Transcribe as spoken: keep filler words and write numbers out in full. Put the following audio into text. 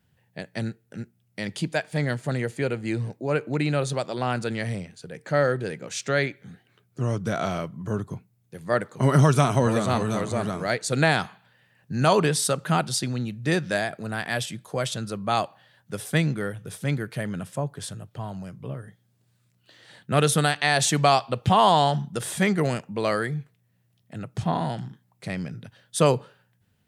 and, and, and, and keep that finger in front of your field of view. What, what do you notice about the lines on your hands? Are they curved? Do they go straight? They're all uh, vertical. They're vertical. Oh, horizontal, horizontal, horizontal, horizontal, horizontal, right? So now, notice subconsciously when you did that, when I asked you questions about the finger, the finger came into focus and the palm went blurry. Notice when I asked you about the palm, the finger went blurry and the palm came into. So